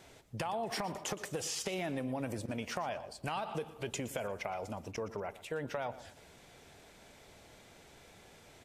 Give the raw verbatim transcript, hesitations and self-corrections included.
Donald Trump took the stand in one of his many trials, not the, the two federal trials, not the Georgia racketeering trial,